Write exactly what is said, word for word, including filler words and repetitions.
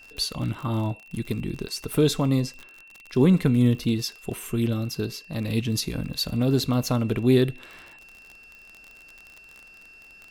tips on how you can do this. The first one is join communities for freelancers and agency owners. I know this might sound a bit weird,